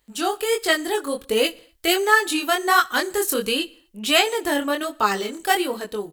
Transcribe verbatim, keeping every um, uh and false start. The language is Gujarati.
જો કે ચંદ્રગુપ્તે તેમના જીવનના અંત સુધી જૈન ધર્મનું પાલન કર્યું હતું.